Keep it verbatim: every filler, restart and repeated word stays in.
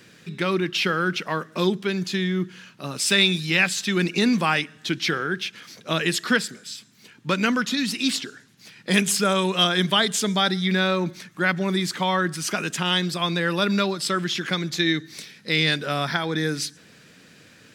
go to church, are open to uh, saying yes to an invite to church, uh, is Christmas. But number two is Easter. And so uh, invite somebody you know, grab one of these cards. It's got the times on there. Let them know what service you're coming to and uh, how it is.